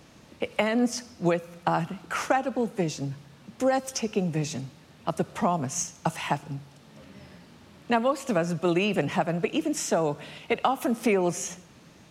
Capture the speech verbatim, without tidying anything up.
It ends with an incredible vision, breathtaking vision of the promise of heaven. Now, most of us believe in heaven, but even so, it often feels